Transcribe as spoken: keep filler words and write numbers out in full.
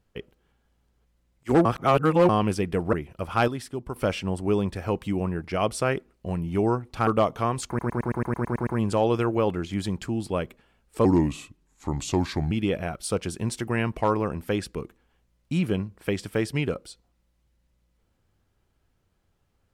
Your rock auto dot com is a directory of highly skilled professionals willing to help you on your job site. On your timer dot com screens all of their welders using tools like photos from social media apps such as Instagram, Parler, and Facebook, even face-to-face meetups.